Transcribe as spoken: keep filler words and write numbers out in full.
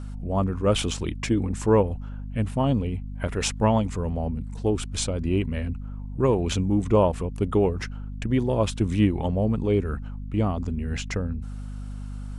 wandered restlessly to and fro, and finally, after sprawling for a moment close beside the ape-man, rose and moved off up the gorge to be lost to view a moment later beyond the nearest turn.